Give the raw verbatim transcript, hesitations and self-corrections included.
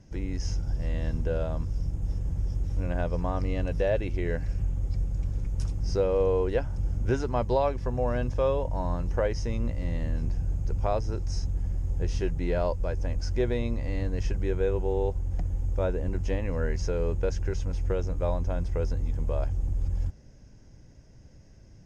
Bees, and um, I'm gonna have a mommy and a daddy here. So yeah, visit my blog for more info on pricing and deposits. They should be out by Thanksgiving, and they should be available by the end of January. So best Christmas present, Valentine's present you can buy.